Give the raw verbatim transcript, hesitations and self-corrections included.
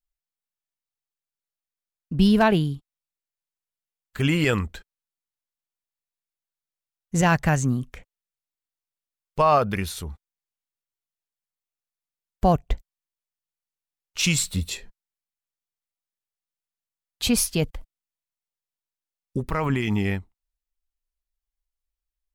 Bývalý. Клиент. Zákazník. По адресу. Pod. Чистить. Čistit. Управление.